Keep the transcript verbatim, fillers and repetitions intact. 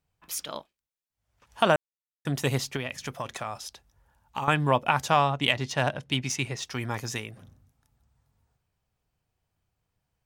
App Store. Hello, welcome to the History Extra podcast. I'm Rob Attar, the editor of B B C History magazine.